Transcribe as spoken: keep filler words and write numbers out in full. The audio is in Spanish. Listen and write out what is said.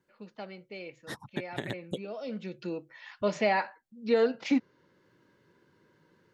Justamente eso, que aprendió en YouTube. O sea, yo